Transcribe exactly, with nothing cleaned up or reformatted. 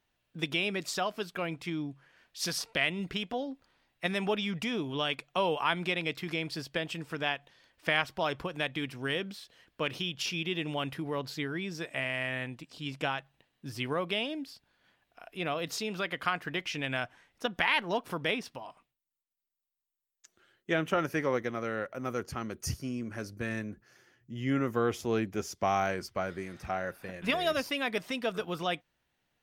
the game itself is going to suspend people. And then what do you do? Like, oh, I'm getting a two-game suspension for that fastball I put in that dude's ribs, but he cheated and won two World Series, and he's got zero games? Uh, you know, it seems like a contradiction, and a it's a bad look for baseball. Yeah, I'm trying to think of like another another time a team has been universally despised by the entire fan base. The only other thing I could think of that was like